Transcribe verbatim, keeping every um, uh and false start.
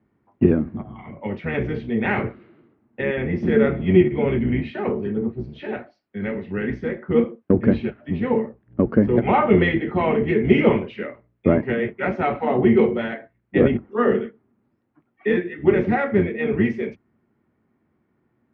Yeah. Uh, or transitioning out. And he said, uh, you need to go on and do these shows. They're looking for some chefs. And that was Ready, Set, Cook, okay. and Chef du Jour. Okay. So Marvin made the call to get me on the show. Right. Okay. That's how far we go back and right. even further. It, it, what has happened in recent